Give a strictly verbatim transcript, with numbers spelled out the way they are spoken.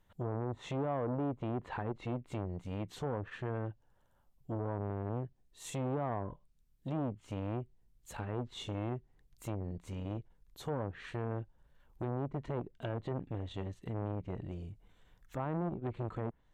我们需要立即采取紧急措施。我们需要立即采取紧急措施。We need to take urgent measures immediately. Finally, we can create